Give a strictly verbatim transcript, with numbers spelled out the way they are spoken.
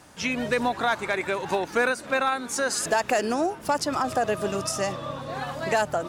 Regim democratic, adică vă oferă speranță? Dacă nu, facem altă revoluție. Gata.